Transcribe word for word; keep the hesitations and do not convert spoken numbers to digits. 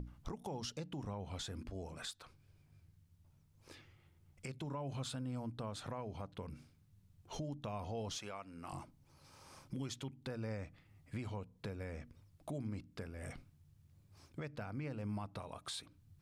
Rukous Etu Rauhasen puolesta. Etu Rauhaseni on taas rauhaton, huutaa Hoosiannaa, muistuttelee, vihottelee, kummittelee, vetää mielen matalaksi,